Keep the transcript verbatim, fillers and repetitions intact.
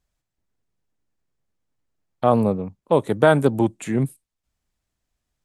Anladım. Okey, ben de Butçuyum.